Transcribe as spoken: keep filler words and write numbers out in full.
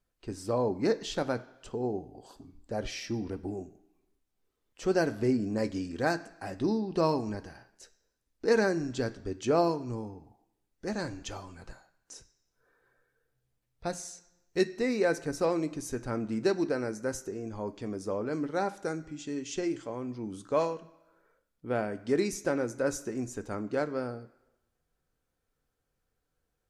که ضایع شود تخم در شوره بوم. چو در وی نگیرد عدو داندت، برنجد به جان و برنجاندت. پس عده‌ای از کسانی که ستم دیده بودن از دست این حاکم ظالم رفتن پیش شیخ آن روزگار و گریستن از دست این ستمگر و